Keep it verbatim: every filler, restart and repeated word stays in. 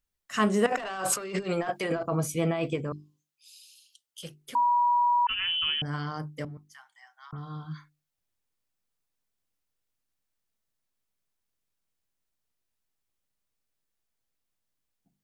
感じだからそういう風になってるのかもしれないけど、結局なーって思っちゃうんだよな。